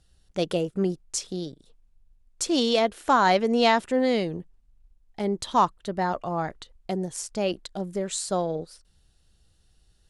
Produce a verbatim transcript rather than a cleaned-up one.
They gave me tea. Tea at five in the afternoon, and talked about art and the state of their souls.